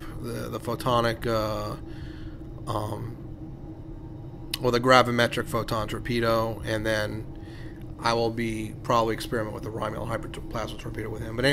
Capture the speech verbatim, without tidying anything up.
the, the photonic, uh, um, or the gravimetric photon torpedo, and then I will be probably experiment with the Romulan hyperplasma torpedo with him. But anyway,